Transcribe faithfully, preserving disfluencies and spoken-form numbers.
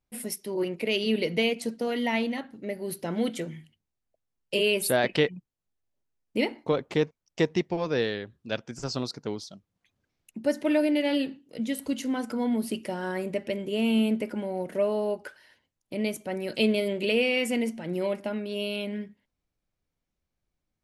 Uf, estuvo increíble. De hecho, todo el lineup me gusta mucho. O sea, Este, ¿qué, dime. cua- qué, qué tipo de, de artistas son los que te gustan? Pues por lo general yo escucho más como música independiente, como rock, en español, en inglés, en español también.